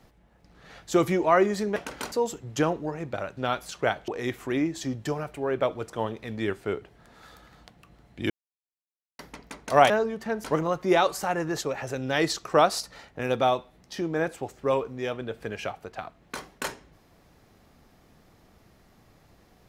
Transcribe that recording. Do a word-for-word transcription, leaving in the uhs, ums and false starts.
So if you are using pencils, don't worry about it. Not scratch A free, so you don't have to worry about what's going into your food. Beautiful. All right, we're gonna let the outside of this so it has a nice crust, and in about two minutes, we'll throw it in the oven to finish off the top.